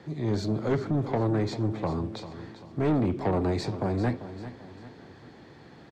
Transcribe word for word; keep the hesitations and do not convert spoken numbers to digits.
is an open pollinating plant, mainly pollinated by nectar.